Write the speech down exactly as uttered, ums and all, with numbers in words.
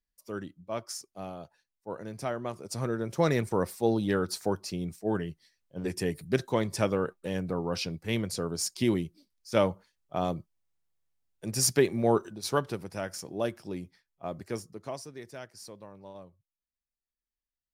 thirty bucks uh, for an entire month. It's one hundred twenty, and for a full year, it's fourteen forty. And they take Bitcoin, Tether, and their Russian payment service, Kiwi. So um, anticipate more disruptive attacks likely uh, because the cost of the attack is so darn low.